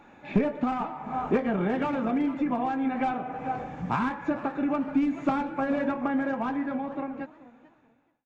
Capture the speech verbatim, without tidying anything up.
खेत था एक रेगड़ जमीन थी भवानी नगर। आज से तकरीबन तीस साल पहले जब मैं मेरे वालिद मोहतरम के